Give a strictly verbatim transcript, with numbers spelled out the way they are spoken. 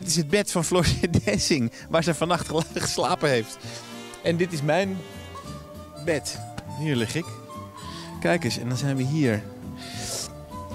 Dit is het bed van Floortje Dessing, waar ze vannacht geslapen heeft. En dit is mijn bed. Hier lig ik. Kijk eens, en dan zijn we hier.